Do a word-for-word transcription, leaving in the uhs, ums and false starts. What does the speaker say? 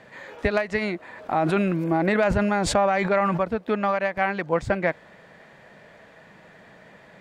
त्यसलाई चाहिँ जुन निर्वाचनमा सहभागी गराउनु पर्थ्यो त्यो नगरेका कारणले भोट संख्या